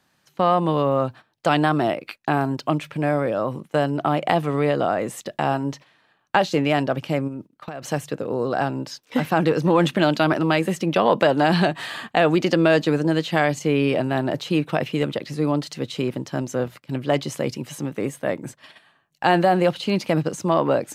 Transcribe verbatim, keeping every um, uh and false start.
far more dynamic and entrepreneurial than I ever realised. And actually, in the end, I became quite obsessed with it all, and I found it was more entrepreneurial and dynamic than my existing job. And uh, uh, we did a merger with another charity and then achieved quite a few of the objectives we wanted to achieve in terms of kind of legislating for some of these things. And then the opportunity came up at SmartWorks,